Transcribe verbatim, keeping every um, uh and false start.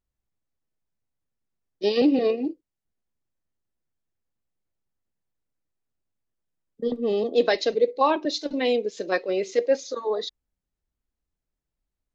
Uhum, uhum. E vai te abrir portas também, você vai conhecer pessoas.